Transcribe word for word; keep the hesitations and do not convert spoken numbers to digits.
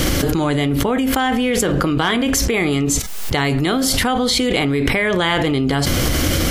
With more than forty-five years of combined experience, diagnose, troubleshoot, and repair lab and industrial